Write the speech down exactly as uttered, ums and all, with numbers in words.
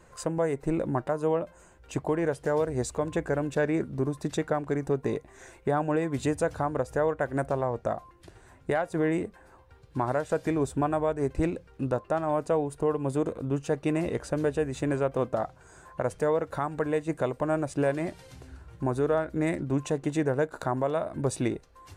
घोडसंबा येथील मठाजवळ चिकोडी रस्त्यावर हेस्कॉमचे कर्मचारी दुरुस्तीचे काम करीत होते. यामुळे विजेचा खांब रस्त्यावर टाकण्यात आला होता. याच वेळी महाराष्ट्रातील उस्मानाबाद येथील दत्ता नावाचा ऊसतोड मजूर दुचाकीने एकसंब्याच्या दिशेने जात होता. रस्त्यावर खांब पडल्याची कल्पना नसल्याने मजुराने दुचाकीची धडक खांबाला बसली.